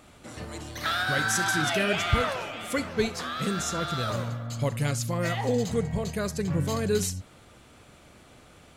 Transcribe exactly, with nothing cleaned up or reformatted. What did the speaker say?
Great sixties garage punk, freak beat, and psychedelic. Podcasts via all good podcasting providers.